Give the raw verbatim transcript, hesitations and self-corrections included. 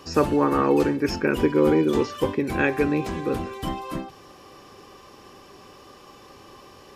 sub one hour in this category. It was fucking agony, but